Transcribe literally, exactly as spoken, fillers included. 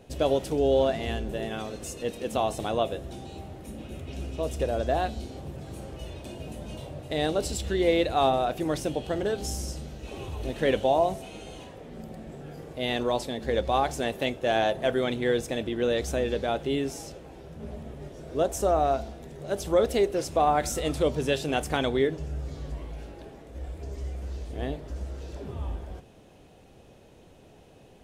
bevel tool, and you know, it's, it, it's awesome. I love it. So let's get out of that. And let's just create uh, a few more simple primitives. I'm going to create a ball. And we're also going to create a box, and I think that everyone here is going to be really excited about these. Let's, uh, let's rotate this box into a position that's kind of weird. All right.